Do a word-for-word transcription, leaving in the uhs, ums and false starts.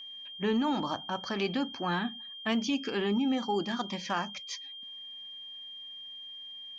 Le nombre après les deux points indique le numéro d'artefact.